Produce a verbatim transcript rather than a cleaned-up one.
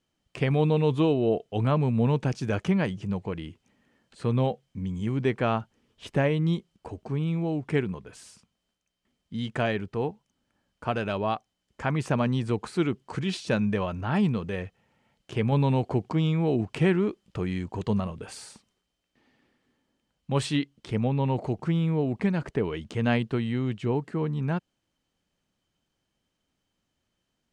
獣の像を拝む者たちだけが生き残り、その右腕か額に刻印を受けるのです。言い換えると、彼らは神様に属するクリスチャンではないので、獣の刻印を受けるということなのです。もし獣の刻印を受けなくてはいけないという状況になって、